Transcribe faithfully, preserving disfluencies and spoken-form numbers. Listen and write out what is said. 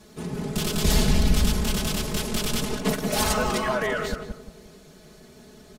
Friendly Harriers.